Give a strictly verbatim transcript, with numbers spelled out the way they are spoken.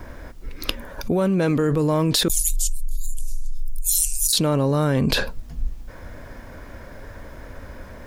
One member belonged to a regional party, one was not aligned.